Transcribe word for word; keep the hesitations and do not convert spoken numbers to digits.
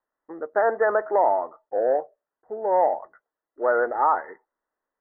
from the Pandemic Log, or Plog, wherein I,